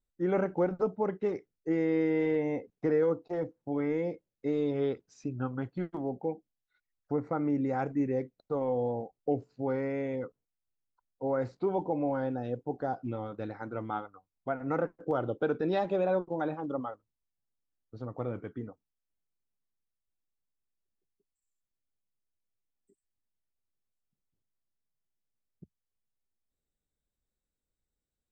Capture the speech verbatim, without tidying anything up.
Y lo recuerdo porque eh, creo que fue, eh, si no me equivoco, fue familiar directo o fue, o estuvo como en la época, no, de Alejandro Magno. Bueno, no recuerdo, pero tenía que ver algo con Alejandro Magno. No se me acuerdo de Pepino.